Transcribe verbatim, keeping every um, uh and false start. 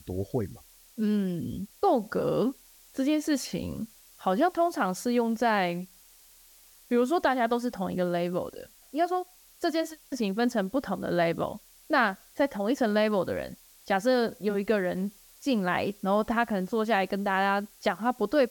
多会吗？嗯，够格这件事情好像通常是用在比如说大家都是同一个 level 的，应该说这件事情分成不同的 level， 那在同一层 level 的人，假设有一个人进来，然后他可能坐下来跟大家讲他不对